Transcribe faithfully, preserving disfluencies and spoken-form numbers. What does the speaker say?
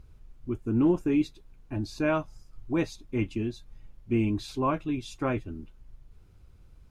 with the northeast and southwest edges being slightly straightened.